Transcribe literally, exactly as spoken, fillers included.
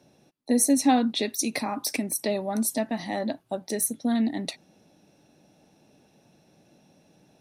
This is how Gypsy cops can stay one step ahead of discipline and